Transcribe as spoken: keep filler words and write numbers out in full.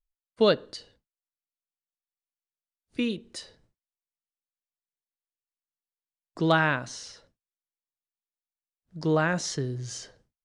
foot, feet, glass, glasses,